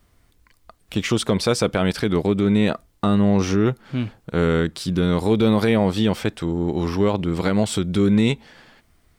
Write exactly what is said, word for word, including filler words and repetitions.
quelque chose comme ça, ça permettrait de redonner un enjeu mmh. euh, qui donne, redonnerait envie en fait aux, aux joueurs de vraiment se donner